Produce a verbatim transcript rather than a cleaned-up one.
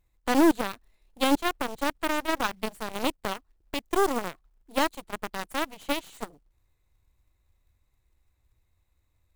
तनुजा यांच्या पंच्याहत्तराव्या वाढदिवसानिमित्त पितृऋण या चित्रपटाचा विशेष शो.